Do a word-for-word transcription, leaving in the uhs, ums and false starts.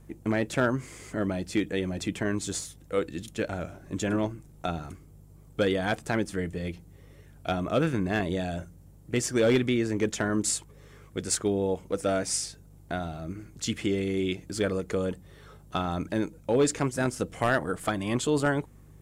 my term or my two uh, my two turns just uh, in general. Um, but yeah, at the time it's very big. Um, other than that, yeah, basically all you got to be is in good terms with the school, with us. Um, G P A has got to look good, um, and it always comes down to the part where financials aren't.